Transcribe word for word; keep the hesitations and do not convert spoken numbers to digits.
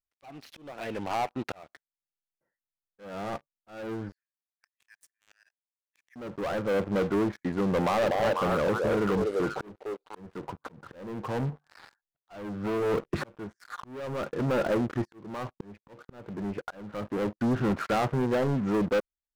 Spannst du nach einem harten Tag? Ja, also immer so einfach erstmal durch, wie so ein normaler Tag bei mir ausschaut, wenn ich so kurz, so kurz zum Training komme. Also ich habe das früher mal immer eigentlich so gemacht, wenn ich Boxen hatte, bin ich einfach direkt duschen und schlafen gegangen, so